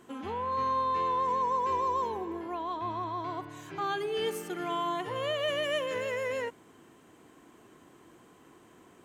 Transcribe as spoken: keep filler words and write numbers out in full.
לומרוב על ישראל